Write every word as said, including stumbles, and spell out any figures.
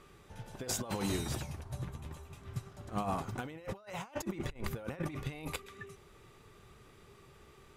this level used. Uh, I mean, it, well, it had to be pink, though. It had to be pink.